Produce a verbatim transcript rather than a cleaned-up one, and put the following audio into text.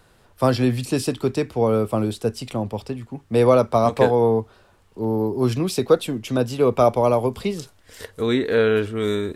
Enfin, je l'ai vite laissé de côté pour... Enfin, le statique l'a emporté, du coup. Mais voilà, par rapport okay. au, au, au genou, c'est quoi tu, tu m'as dit le, par rapport à la reprise ? Oui, euh, je,